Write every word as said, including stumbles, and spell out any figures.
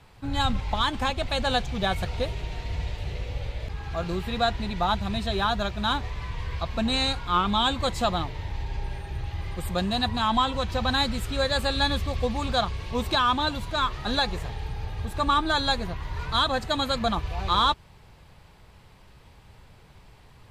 पान खा के पैदल हज को जा सकते। और दूसरी बात, मेरी बात हमेशा याद रखना, अपने आमाल को अच्छा बनाओ। उस बंदे ने अपने आमाल को अच्छा बनाया जिसकी वजह से अल्लाह ने उसको कबूल करा, उसके आमाल उसका अल्लाह के साथ, उसका मामला अल्लाह के साथ। आप हज का मजाक बनाओ, आप